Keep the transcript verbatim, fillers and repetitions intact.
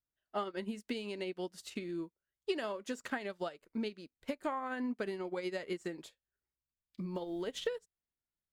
Um, and he's being enabled to, you know, just kind of like maybe pick on, but in a way that isn't malicious.